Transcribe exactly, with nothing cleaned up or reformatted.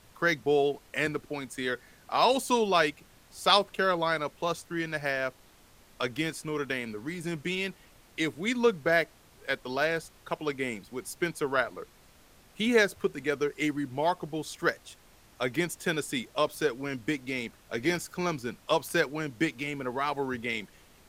Craig Bowl and the points here. I also like South Carolina plus three and a half against Notre Dame. The reason being, if we look back at the last couple of games with Spencer Rattler, he has put together a remarkable stretch against Tennessee, upset win, big game. Against Clemson, upset win, big game in a rivalry game.